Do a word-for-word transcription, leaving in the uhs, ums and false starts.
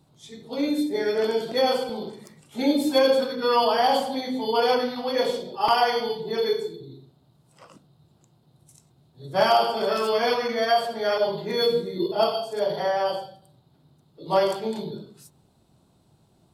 She pleased him and his guest. And King said to the girl, ask me for whatever you wish, and I will give it to you. He vowed to her, whatever you ask me, I will give you up to half of my kingdom.